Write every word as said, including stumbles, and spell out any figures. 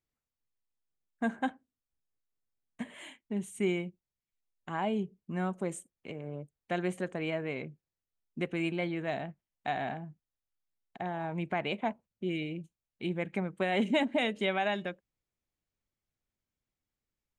Sí. Ay, no, pues eh, tal vez trataría de, de pedirle ayuda a, a mi pareja y, y ver que me pueda llevar al doctor.